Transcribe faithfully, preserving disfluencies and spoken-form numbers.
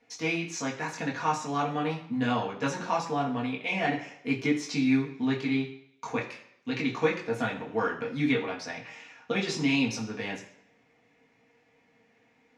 states, like that's going to cost a lot of money. No, it doesn't cost a lot of money, and it gets to you lickety quick. Lickety quick? That's not even a word, but you get what I'm saying. Let me just name some of the bands.